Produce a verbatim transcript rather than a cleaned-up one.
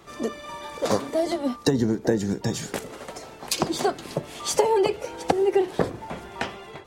大丈夫大丈夫大丈夫大丈夫。人人呼んで人呼んでくる。